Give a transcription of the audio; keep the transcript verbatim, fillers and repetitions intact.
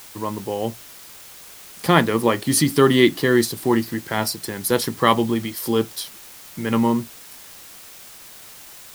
to run the ball. Kind of. Like, you see thirty-eight carries to forty-three pass attempts. That should probably be flipped minimum.